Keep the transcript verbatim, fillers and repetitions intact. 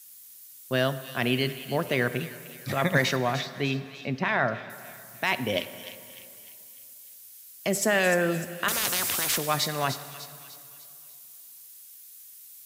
Well, I needed more therapy, so I pressure washed the entire back deck. And so I'm out there pressure washing like